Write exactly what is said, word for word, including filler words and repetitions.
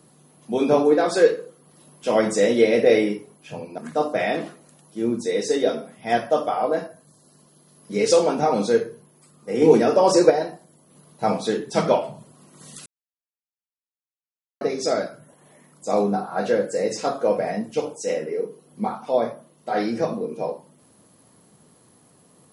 門徒回答說：在這野地從哪得餅，叫這些人吃得飽呢？耶穌問他們說：你們有多少餅？他們說：七個。地上就拿着這七個餅，祝謝了，擘開，遞給門徒。